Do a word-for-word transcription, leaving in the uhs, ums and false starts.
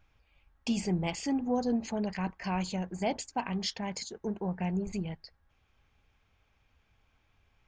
Diese Messen wurden von Raab Karcher selbst veranstaltet und organisiert.